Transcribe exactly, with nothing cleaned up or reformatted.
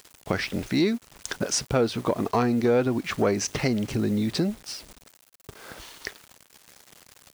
Question for you. Let's suppose we've got an iron girder which weighs ten kilonewtons.